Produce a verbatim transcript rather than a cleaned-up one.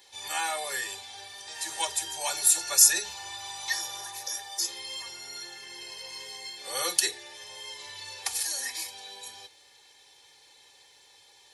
Ah oui. Tu crois que tu pourras nous surpasser? Ok.